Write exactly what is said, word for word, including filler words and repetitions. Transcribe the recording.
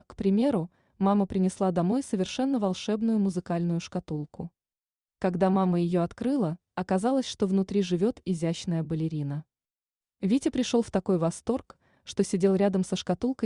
К примеру, мама принесла домой совершенно волшебную музыкальную шкатулку. Когда мама ее открыла, оказалось, что внутри живет изящная балерина. Витя пришел в такой восторг, что сидел рядом со шкатулкой